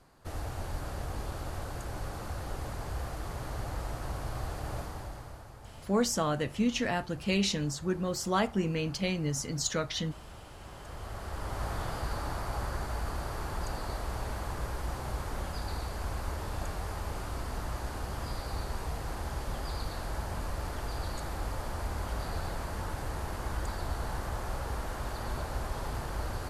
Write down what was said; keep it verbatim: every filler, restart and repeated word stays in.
Foresaw that future applications would most likely maintain this instruction.